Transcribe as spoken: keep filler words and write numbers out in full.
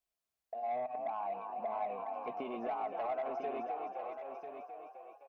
Eh dai, dai, che ti risalta, guarda queste orecchie.